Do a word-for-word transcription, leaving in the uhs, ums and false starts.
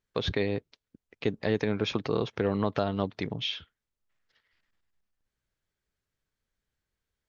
pues que, que haya tenido resultados, pero no tan óptimos.